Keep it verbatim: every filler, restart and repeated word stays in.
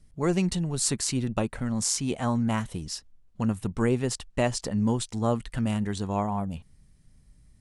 Worthington was succeeded by Colonel C L Matthews, one of the bravest, best, and most loved commanders of our army.